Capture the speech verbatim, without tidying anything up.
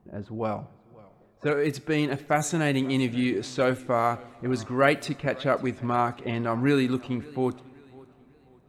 as well. So it's been a fascinating interview so far. It was great to catch up with Mark, and I'm really looking forward